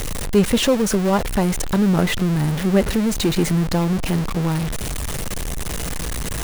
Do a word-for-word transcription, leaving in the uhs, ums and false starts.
The official was a white-faced, unemotional man who went through his duties in a dull, mechanical way.